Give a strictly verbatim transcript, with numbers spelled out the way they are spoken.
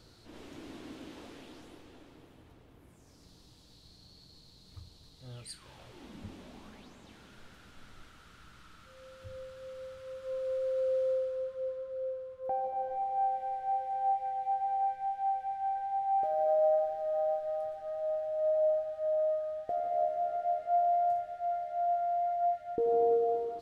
That's bad.